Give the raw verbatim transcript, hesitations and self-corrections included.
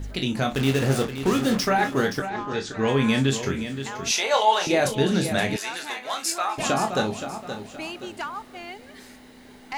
marketing company that has a proven track record in this growing industry. Shale Oil and Gas Business Magazine is the one-stop shop that'll